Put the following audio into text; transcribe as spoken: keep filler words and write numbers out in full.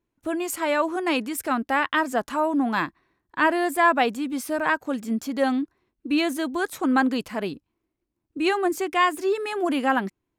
फोरनि सायाव होनाय डिसकाउन्टआ आरजाथाव नङा आरो जा बायदि बिसोर आखल दिन्थिदों बेयो जोबोद सनमान गैथारै। बेयो मोनसे गाज्रि मेम'रि गालांनाय!